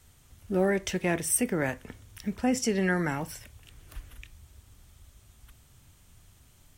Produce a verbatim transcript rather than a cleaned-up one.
Laura took out a cigarette and placed it in her mouth.